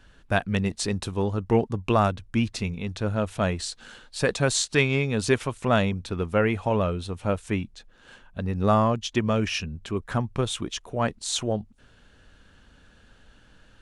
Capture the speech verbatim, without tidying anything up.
That minute's interval had brought the blood beating into her face, set her stinging as if aflame to the very hollows of her feet, and enlarged emotion to a compass which quite swamped